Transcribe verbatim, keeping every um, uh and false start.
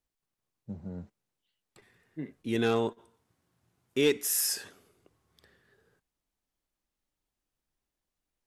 Mm-hmm. You know, it's